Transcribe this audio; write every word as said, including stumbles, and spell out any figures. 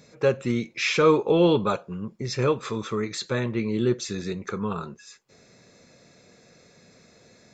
that the Show All button is helpful for expanding ellipses in commands.